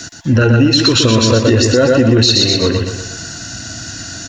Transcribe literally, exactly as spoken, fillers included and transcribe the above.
Dal disco sono stati estratti due singoli.